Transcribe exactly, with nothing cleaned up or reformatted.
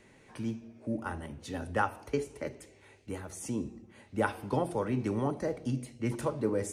who are Nigerians. They have tasted, they have seen, they have gone for it, they wanted it, they thought they were